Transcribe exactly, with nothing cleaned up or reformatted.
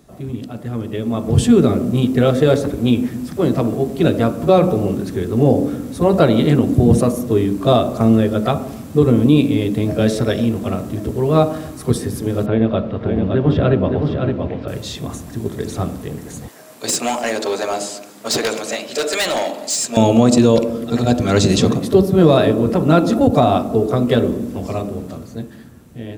というふうに当てはめて、まあ、母集団に照らし合わせたときにそこに多分大きなギャップがあると思うんですけれども、そのあたりへの考察というか考え方、どのように展開したらいいのかなというところが少し説明が足りなかったというので、もしあればもしあればお答えしますということでさんてんですね。ご質問ありがとうございます。申し訳ありません。ひとつめの質問をもう一度伺ってもよろしいでしょうか。ひとつめは、えー、多分ナッジ効果と関係あるのかなと思ったんですね。えー